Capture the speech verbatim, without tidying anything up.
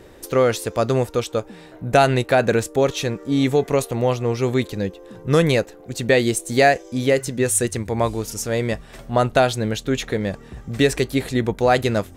строишься, подумав то, что данный кадр испорчен, и его просто можно уже выкинуть. Но нет, у тебя есть я, и я тебе с этим помогу, со своими монтажными штучками, без каких-либо плагинов.